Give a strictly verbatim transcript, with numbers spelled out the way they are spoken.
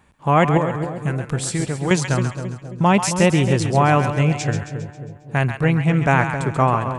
Hard work and the pursuit of wisdom might steady his wild nature and bring him back to God.